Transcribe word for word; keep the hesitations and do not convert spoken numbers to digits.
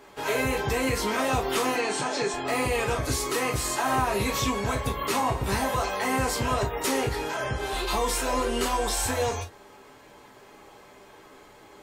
Every day is male plans, I just add up the stacks. I hit you with the pump, have an asthma attack. Wholesaler, no sale.